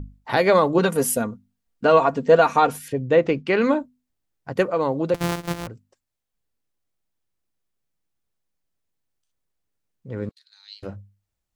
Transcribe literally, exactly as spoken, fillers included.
حاجة موجودة في السماء، لو حطيت لها حرف في بداية الكلمة هتبقى موجودة في الأرض. يا بنت اللعيبة.